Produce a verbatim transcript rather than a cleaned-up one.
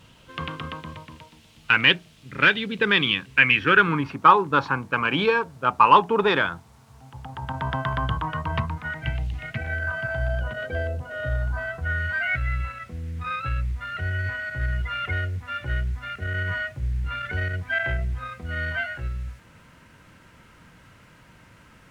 Emet Ràdio Vitamènia, emissora municipal de Santa Maria de Palautordera.